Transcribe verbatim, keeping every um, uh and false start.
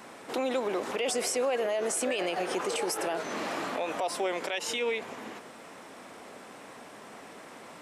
Не люблю. Прежде всего, это, наверное, семейные какие-то чувства. Он по-своему красивый.